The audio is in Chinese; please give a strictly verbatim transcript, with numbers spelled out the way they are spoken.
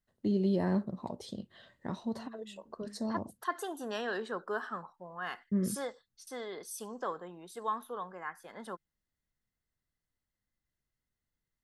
莉莉安很好听，然后他有一首嗯，歌叫他他近几年有一首歌很红，哎，嗯是是行走的鱼，是汪苏泷给他写的那首